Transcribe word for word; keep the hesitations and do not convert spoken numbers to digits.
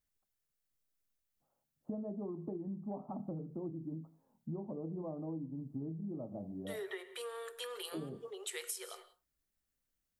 现在就是被人抓的都已经有好多地方都已经绝迹了，感觉。对对对，濒濒临濒临绝迹了。